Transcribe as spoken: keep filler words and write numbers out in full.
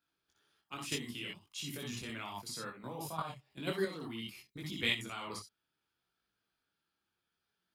I'm Shane Keel, Chief Edutainment Officer at Enrollify, and every other week, Mickey Baines and I will